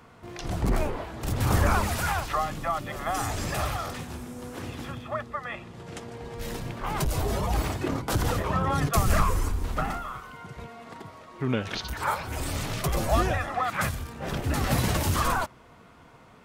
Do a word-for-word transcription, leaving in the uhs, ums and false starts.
Try dodging that. He's too swift for me. Keep your eyes on him. Who next? Watch his weapon.